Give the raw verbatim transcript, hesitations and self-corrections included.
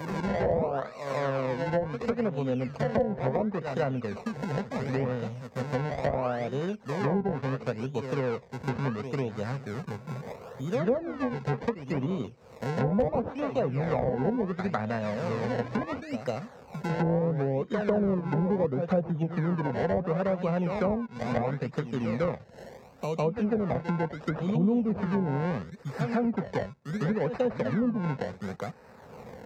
최근에 보면은 태풍 더반도치라는 걸 네, 공사를 노동 공사를 못 들어 부품을 못 들어오게 하고 이런 대책들이 얼마나 필요가 있느냐 이런 얘기들이 많아요. 그러니까 뭐, 뭐 일단은 농도가 높아지고 국민들이 뭐라도 하라고 하니까 나온 대책들인데 어떤 때는 말씀드렸듯이 고농도 기준은 이상급제 우리가 어찌할 수 없는 부분이지 않습니까?